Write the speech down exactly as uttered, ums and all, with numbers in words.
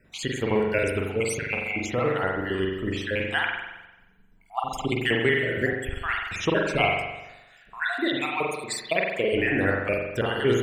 Sycamore does the voice of the show. I really appreciate that. Last week we had a very different short talk. I didn't know what to expect going in there, but uh, it was